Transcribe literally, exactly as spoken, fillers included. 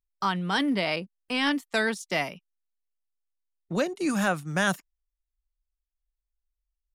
on Monday and Thursday. When do you have math